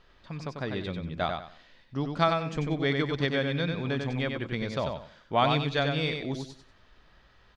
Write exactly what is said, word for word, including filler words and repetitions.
참석할 예정입니다. 루캉 중국 외교부 대변인은 오늘 정례 브리핑에서 왕이 부장이 오스